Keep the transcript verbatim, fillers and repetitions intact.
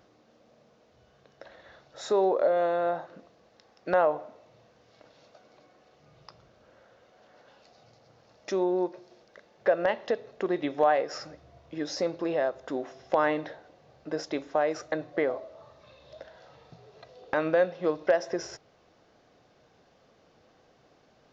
So uh, now to connect it to the device, you simply have to find this device and pair, and then you'll press this